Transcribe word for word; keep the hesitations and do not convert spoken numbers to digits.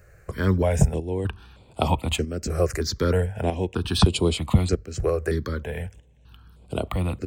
and wise in the Lord. I hope that your mental health gets better, and I hope that your situation clears up as well day by day. And I pray that the